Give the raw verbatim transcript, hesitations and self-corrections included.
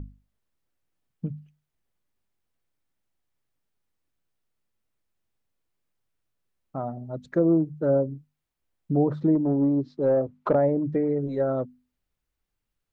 हाँ, आजकल mostly movies crime पे या